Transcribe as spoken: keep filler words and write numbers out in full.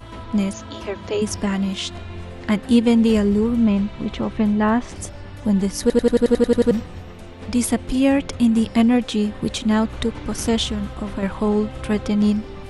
her face vanished, and even the allurement which often lasts when the swim disappeared in the energy which now took possession of her whole threatening